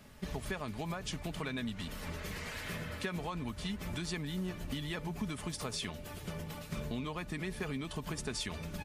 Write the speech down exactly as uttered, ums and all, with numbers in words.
pour faire un gros match contre la Namibie. Cameron Rookie, deuxième ligne, il y a beaucoup de frustration. On aurait aimé faire une autre prestation.